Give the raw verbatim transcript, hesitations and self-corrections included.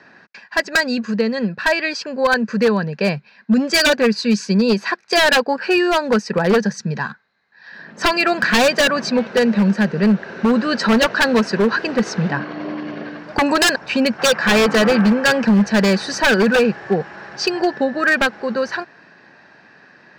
하지만 이 부대는 파일을 신고한 부대원에게 문제가 될 수 있으니 삭제하라고 회유한 것으로 알려졌습니다. 성희롱 가해자로 지목된 병사들은 모두 전역한 것으로 확인됐습니다. 공군은 뒤늦게 가해자를 민간 경찰에 수사 의뢰했고 신고 보고를 받고도 상